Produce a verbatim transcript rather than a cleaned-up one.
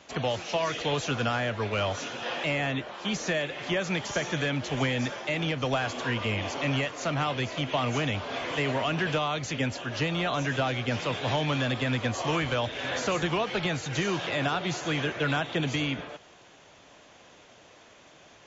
Basketball far closer than I ever will. And he said he hasn't expected them to win any of the last three games, and yet somehow they keep on winning. They were underdogs against Virginia, underdog against Oklahoma, and then again against Louisville. So to go up against Duke, and obviously they're, they're not going to be